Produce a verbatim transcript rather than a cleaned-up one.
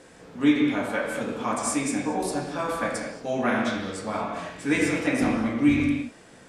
Really perfect for the party season, but also perfect all round you as well. So these are the things I'm going to be really